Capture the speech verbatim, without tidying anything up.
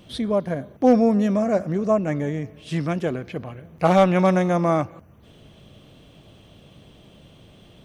စီးပွားထက်ပုံပုံမြင်မာတဲ့အမျိုးသားနိုင်ငံရေးရည်မှန်းချက်လည်းဖြစ်ပါတယ်ဒါဟာမြန်မာနိုင်ငံမှာ